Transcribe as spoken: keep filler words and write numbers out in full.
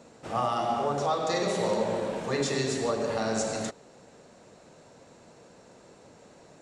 uh, or Cloud Data Flow, which is what has